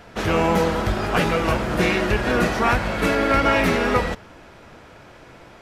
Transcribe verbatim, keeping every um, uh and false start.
I'm a lovely little tractor and I look